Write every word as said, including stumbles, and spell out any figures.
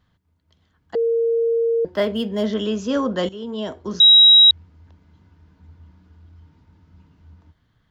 В щитовидной железе удаление узлов.